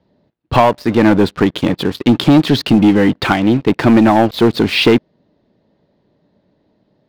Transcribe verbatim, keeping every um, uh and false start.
Polyps, again, are those precancers. And cancers can be very tiny. They come in all sorts of shapes.